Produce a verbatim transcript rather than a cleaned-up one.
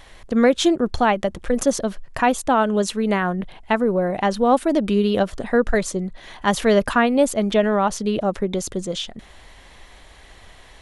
The merchant replied that the princess of Khaistan was renowned everywhere, as well for the beauty of her person as for the kindness and generosity of her disposition.